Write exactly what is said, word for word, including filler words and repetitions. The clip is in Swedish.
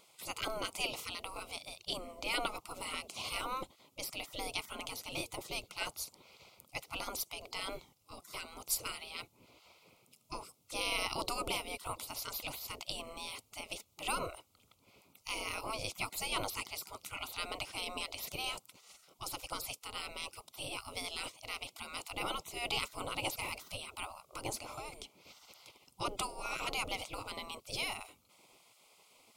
För ett annat tillfälle då var vi i Indien och var på väg hem. Vi skulle flyga från en ganska liten flygplats ut på landsbygden och hem mot Sverige. Och, och då blev ju kronprinsessan slussad in i ett V I P-rum. Hon gick ju också igenom säkerhetskontroll och sådär, men det sker ju mer diskret. Och så fick hon sitta där med en kopp te och vila i det här V I P-rummet. Och det var nog tur det, för hon hade ganska hög feber och var ganska sjuk. Och då hade jag blivit lovad en intervju.